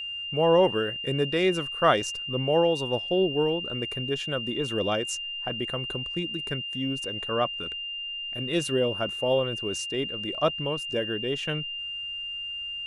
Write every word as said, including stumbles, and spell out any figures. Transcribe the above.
Moreover, in the days of Christ, the morals of the whole world and the condition of the Israelites had become completely confused and corrupted, and Israel had fallen into a state of the utmost degradation